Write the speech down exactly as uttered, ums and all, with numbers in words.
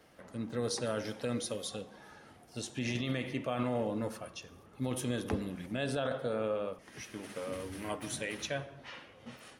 Când trebuie să ajutăm sau să, să sprijinim echipa, nu, nu o facem. Mulțumesc domnului Mezar că știu că m-a adus aici.